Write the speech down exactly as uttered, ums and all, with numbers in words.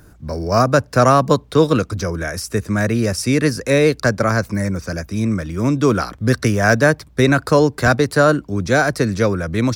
بوابة ترابط تغلق جولة استثمارية سيريز A قدرها اثنين وثلاثين مليون دولار بقيادة بيناكل كابيتال، وجاءت الجولة بمشاركة